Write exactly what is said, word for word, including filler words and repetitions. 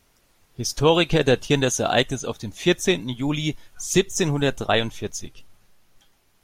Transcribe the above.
Historiker datieren das Ereignis auf den vierzehnten Juli siebzehnhundertdreiundvierzig.